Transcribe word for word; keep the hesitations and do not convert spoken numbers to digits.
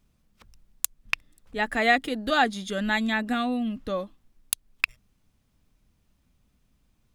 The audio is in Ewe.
Yakayake doa dzidzɔ na nyagãwo ŋutɔ.